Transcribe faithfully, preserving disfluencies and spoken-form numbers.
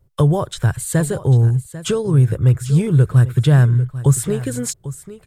A watch that says it all, jewelry that makes you look like the gem, or sneakers and or sneakers.